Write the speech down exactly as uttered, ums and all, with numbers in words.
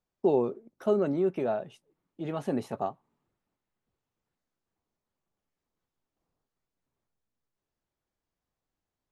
構買うのに勇気がいりませんでしたか？